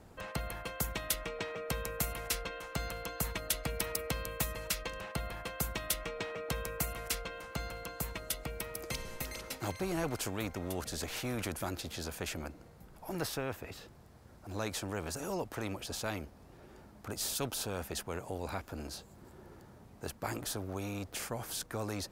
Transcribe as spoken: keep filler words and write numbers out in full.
Now, being able to read the water is a huge advantage as a fisherman. On the surface, and lakes and rivers, they all look pretty much the same. But it's subsurface where it all happens. There's banks of weed, troughs, gullies,